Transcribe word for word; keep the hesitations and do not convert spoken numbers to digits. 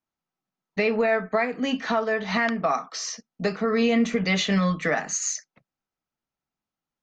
They wear brightly colored hanboks, the Korean traditional dress.